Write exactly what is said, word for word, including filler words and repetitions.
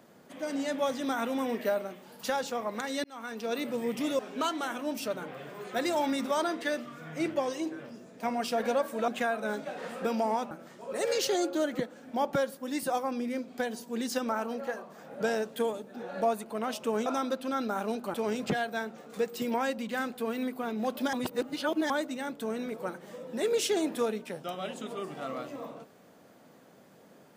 یه بازی محروممون کردن. چش آقا، من یه ناهنجاری به وجود من محروم شدم، ولی امیدوارم که این با این تماشاگرها فولاد کردن به ما. نمیشه اینطوری که ما پرسپولیس آقا میریم پرسپولیس محروم که به تو بازیکناش توهین آدم بتونن محروم کنن، توهین کردن به تیم‌های دیگه هم توهین میکنن، مطمئن تیم‌های دیگه هم توهین میکنن. نمیشه اینطوری که. داوری چطور بود در واقع؟